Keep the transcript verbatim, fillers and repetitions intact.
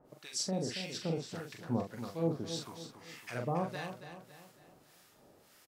dead center, she's going to start to come up and close herself. And above that,